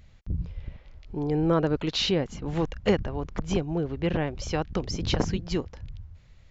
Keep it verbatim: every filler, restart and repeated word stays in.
Не надо выключать. Вот это вот, где мы выбираем все о том сейчас уйдет.